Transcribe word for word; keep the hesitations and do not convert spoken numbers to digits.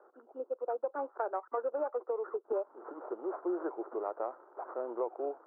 Nie się pytaj do państwa, no. Może wy jakoś to ruszycie. Rzeczywiście, mnóstwo języków tu lata w całym bloku.